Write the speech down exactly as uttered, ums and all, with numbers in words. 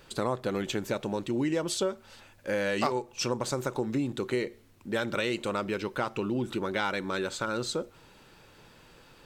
Stanotte hanno licenziato Monty Williams, eh, io ah. sono abbastanza convinto che DeAndre Ayton abbia giocato l'ultima gara in maglia Suns.